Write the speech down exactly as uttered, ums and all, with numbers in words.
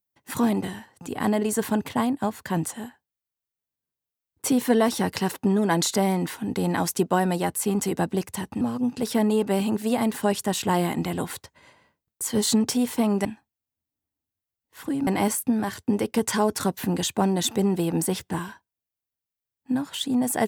Freunde, die Anneliese von klein auf kannte. Tiefe Löcher klafften nun an Stellen, von denen aus die Bäume Jahrzehnte überblickt hatten. Morgendlicher Nebel hing wie ein feuchter Schleier in der Luft. Zwischen tief hängenden, frühen Ästen machten dicke Tautropfen gesponnene Spinnweben sichtbar. Noch schien es, als